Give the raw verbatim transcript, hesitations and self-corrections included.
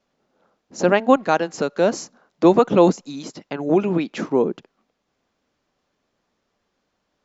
Serangoon Garden Circus, Dover Close East and Woolwich Road